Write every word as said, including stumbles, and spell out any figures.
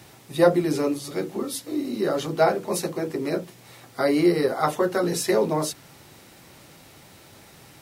viabilizando os recursos e ajudarem, consequentemente, aí, a fortalecer o nosso